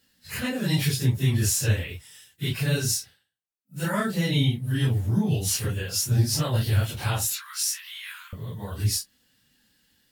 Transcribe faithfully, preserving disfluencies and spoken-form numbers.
kind of an interesting thing to say, because there aren't any real rules for this. It's not like you have to pass through a city, or at least